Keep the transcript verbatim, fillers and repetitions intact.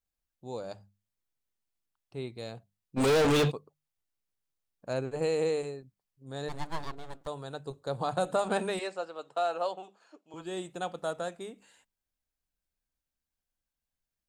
वो है। ठीक है। मुझे मुझे अरे मैंने भी ये नहीं बताऊं, मैंने तुक्का मारा था, मैंने ये सच बता रहा हूँ। मुझे इतना पता था कि